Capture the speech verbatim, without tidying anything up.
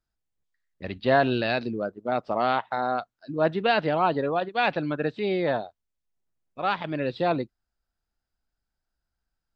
يا رجال هذه الواجبات صراحة، الواجبات يا راجل، الواجبات المدرسية صراحة من الأشياء اللي